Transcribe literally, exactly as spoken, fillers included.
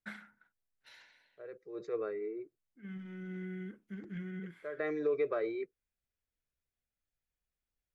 अरे पूछो भाई। हम्म, हम्म, हम्म, कितना टाइम लोगे भाई?